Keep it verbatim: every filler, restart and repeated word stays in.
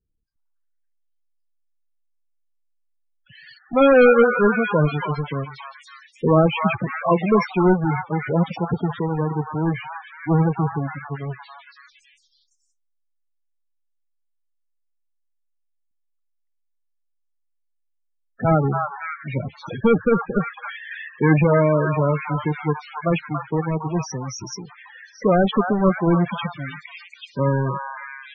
Não, eu, eu, eu concordo, eu concordo. Eu acho que tipo, algumas coisas, o certo que aconteceu logo depois, eu já ter feito, entendeu? Cara, já. Eu já, já fiz bastante, foi na adolescência, assim. Eu acho que tem uma coisa que, tipo, é,